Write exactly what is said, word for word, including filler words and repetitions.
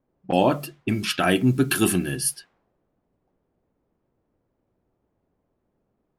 Ort im Steigen begriffen ist.